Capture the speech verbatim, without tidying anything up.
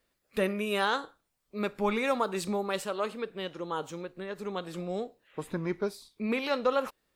ταινία με πολύ ρομαντισμό μέσα, αλλά όχι με την έννοια του ρομάτζου, με την έννοια του ρομαντισμού. Πώς την είπες? Million Dollar